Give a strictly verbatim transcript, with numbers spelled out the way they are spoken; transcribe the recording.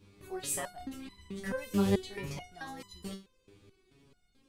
four seven. Current monitoring technology.